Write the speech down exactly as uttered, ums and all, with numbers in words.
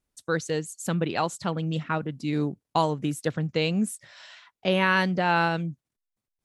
versus somebody else telling me how to do all of these different things. And, um,